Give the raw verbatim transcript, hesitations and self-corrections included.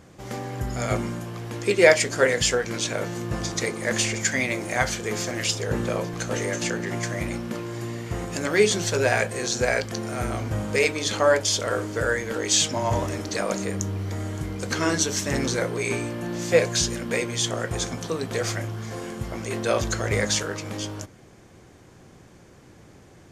Um, pediatric cardiac surgeons have to take extra training after they finish their adult cardiac surgery training. And the reason for that is that um, babies' hearts are very, very small and delicate. The kinds of things that we fix in a baby's heart is completely different from the adult cardiac surgeons.